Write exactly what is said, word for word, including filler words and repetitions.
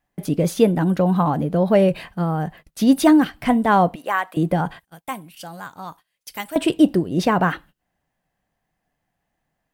几个县当中哈，你都会呃即将啊看到比亚迪的呃诞生了哦，赶快去一睹一下吧。